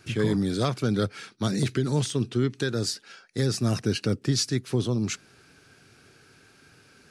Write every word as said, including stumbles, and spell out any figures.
Ich habe eben gesagt, wenn der, man, ich bin auch so ein Typ, der das erst nach der Statistik vor so einem